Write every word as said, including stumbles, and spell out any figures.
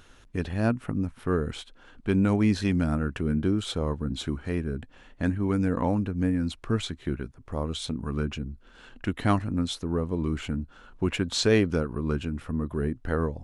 It had from the first been no easy matter to induce sovereigns who hated, and who in their own dominions persecuted the Protestant religion, to countenance the revolution which had saved that religion from a great peril.